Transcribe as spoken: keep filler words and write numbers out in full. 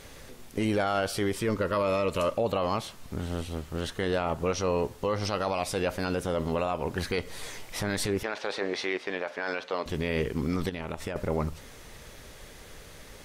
Y la exhibición que acaba de dar otra, otra más. Pues es que ya por eso por eso se acaba la serie a final de esta temporada, porque es que son exhibiciones tras exhibiciones y al final esto no tiene, no tiene gracia, pero bueno.